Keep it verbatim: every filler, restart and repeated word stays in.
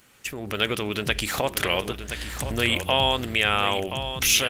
U Benego to był ten taki hot rod, no i on miał prze...